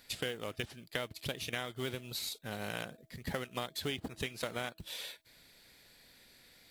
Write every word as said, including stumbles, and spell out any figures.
for well, different garbage collection algorithms, uh, concurrent mark sweep and things like that.